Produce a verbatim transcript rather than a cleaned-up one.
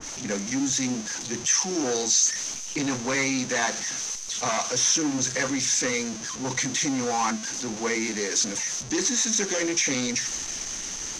you know, using the tools in a way that uh, assumes everything will continue on the way it is. And if businesses are going to change,